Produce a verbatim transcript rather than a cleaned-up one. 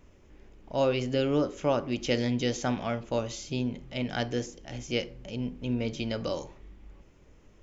or is the road fraught with challenges some unforeseen and others as yet unimaginable